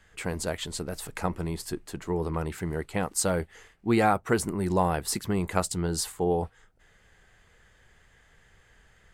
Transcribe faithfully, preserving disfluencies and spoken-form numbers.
transaction. So that's for companies to, to draw the money from your account. So we are presently live, six million customers for